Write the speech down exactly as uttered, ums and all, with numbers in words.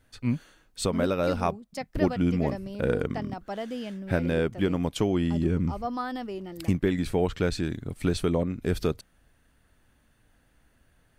mm. som allerede har brudt lydmuren. Øh, han øh, bliver nummer to i, øh, i en belgisk forårsklasse, Flesh Wallonne, efter